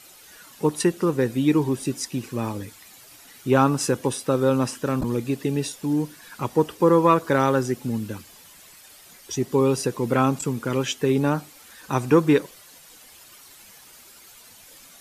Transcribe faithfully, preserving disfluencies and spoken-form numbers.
Ocitl ve víru husitských válek. Jan se postavil na stranu legitimistů a podporoval krále Zikmunda. Připojil se k obráncům Karlštejna a v době